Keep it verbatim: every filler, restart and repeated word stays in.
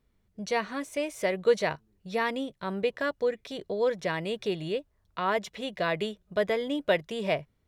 जहां से सरगुजा, यानी अंबिकापुर की ओर जाने के लिए, आज भी गाडी बदलनी पड़ती है